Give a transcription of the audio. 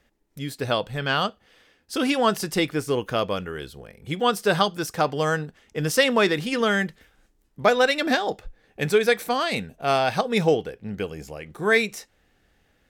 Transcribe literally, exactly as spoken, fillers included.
used to help him out. So he wants to take this little cub under his wing. He wants to help this cub learn in the same way that he learned by letting him help. And so he's like, fine, uh, help me hold it. And Billy's like, great.